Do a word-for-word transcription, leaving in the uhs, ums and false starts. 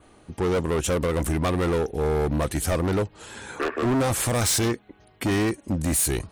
puede aprovechar para confirmármelo o matizármelo, una frase que dice: